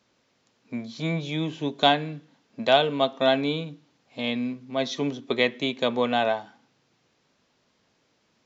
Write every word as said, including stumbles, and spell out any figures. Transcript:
Jingisukan Dal Makhani and Mushroom Spaghetti Carbonara